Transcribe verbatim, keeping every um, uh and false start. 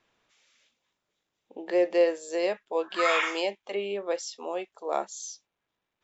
гдз по геометрии восьмой класс